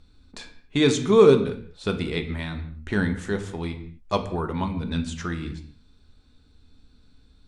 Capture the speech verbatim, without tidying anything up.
"He is good," said the ape-man, peering fearfully upward among the dense trees.